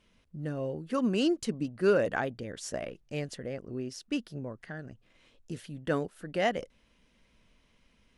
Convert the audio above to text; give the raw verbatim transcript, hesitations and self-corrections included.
"No, you'll mean to be good, I dare say," answered Aunt Louise, speaking more kindly, "if you don't forget it."